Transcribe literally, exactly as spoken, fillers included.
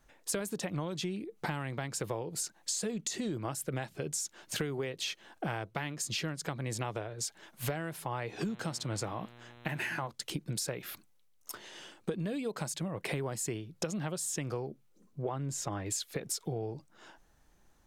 So as the technology powering banks evolves, so too must the methods through which uh, banks, insurance companies and others verify who customers are and how to keep them safe. But Know Your Customer, or K Y C, doesn't have a single one-size-fits-all